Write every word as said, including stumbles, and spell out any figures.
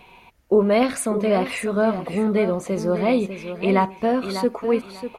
Omer sentait la fureur gronder dans ses oreilles et la peur secouer.